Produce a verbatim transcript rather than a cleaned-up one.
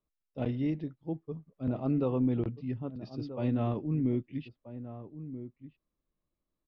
Da jede Gruppe eine andere Melodie hat, ist es beinahe unmöglich,